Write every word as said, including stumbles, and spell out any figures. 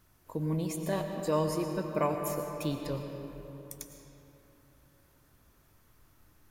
Comunista Josip Broz Tito